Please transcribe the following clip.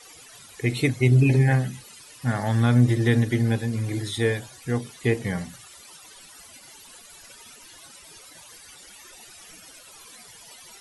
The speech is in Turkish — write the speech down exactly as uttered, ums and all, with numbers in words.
Peki dillerini, ha, onların dillerini bilmeden İngilizce yok yetmiyor mu?